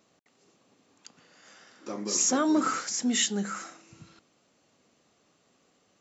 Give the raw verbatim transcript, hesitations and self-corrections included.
самых смешных